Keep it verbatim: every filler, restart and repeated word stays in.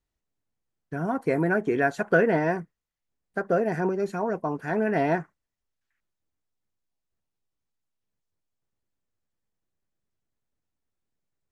Đó thì em mới nói chị là sắp tới nè, sắp tới nè, hai mươi tháng sáu là còn tháng nữa nè.